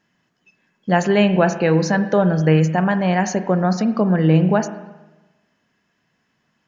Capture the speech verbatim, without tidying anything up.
Las lenguas que usan tonos de esta manera se conocen como lenguas